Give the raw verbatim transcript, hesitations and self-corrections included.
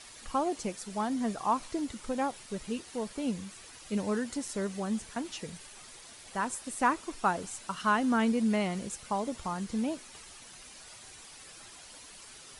politics one has often to put up with hateful things in order to serve one's country. That's the sacrifice a high-minded man is called upon to make.